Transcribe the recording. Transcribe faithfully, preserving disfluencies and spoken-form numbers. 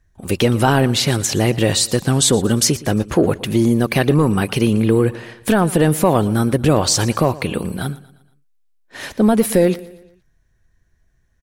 Hon fick en varm känsla i bröstet när hon såg dem sitta med portvin och kardemummakringlor framför den falnande brasan i kakelugnen. De hade följt